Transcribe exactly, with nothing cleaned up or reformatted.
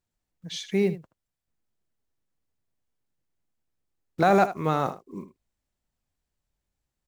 عشرين. لا لا ما